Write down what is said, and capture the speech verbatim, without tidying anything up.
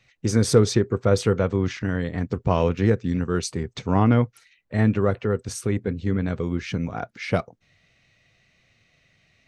He's an associate professor of evolutionary anthropology at the University of Toronto and director of the Sleep and Human Evolution Lab, SHEL.